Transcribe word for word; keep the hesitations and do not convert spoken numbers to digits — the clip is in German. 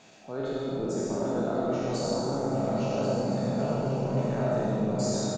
Heute wird sie von einer lang geschlossenen anderen Veranstaltung, dem Herrenturm am Erde, genutzt.